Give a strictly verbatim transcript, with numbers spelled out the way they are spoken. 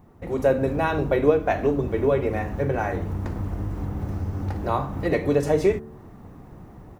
กูจะนึกหน้ามึงไปด้วยแปะรูปมึงไปด้วยดีไหมไม่เป็นไรเนาะเดี๋ยวกูจะใช้ชีวิต